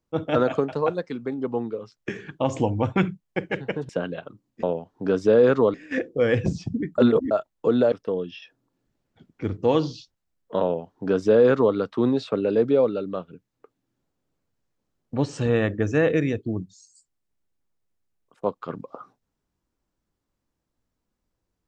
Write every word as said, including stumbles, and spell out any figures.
انا كنت هقول لك البينج بونج اصلا. اصلا بقى. سهل يا عم. اه جزائر ولا ماشي. قال له لا، قول لي قرطاج. قرطاج. اه جزائر ولا تونس ولا ليبيا ولا المغرب؟ بص، هي الجزائر يا تونس. فكر بقى.